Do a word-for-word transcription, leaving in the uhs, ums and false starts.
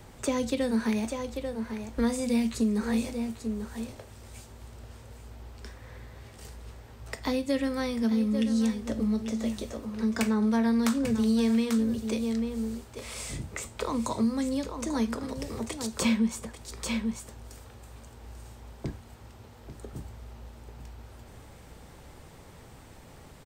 口開けるの早い、口開けるの早い、マジで飽きんの早い、マジで飽きんの早い。アイドル前髪無理やんって思ってたけど、なんか南原の日の ディーエムエム 見てちょっとなんかあんま似合ってないかもと思って切っちゃいました切っちゃいました。